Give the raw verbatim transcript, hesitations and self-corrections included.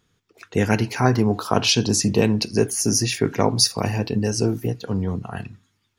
Der radikaldemokratische Dissident setzte sich für Glaubensfreiheit in der Sowjetunion ein.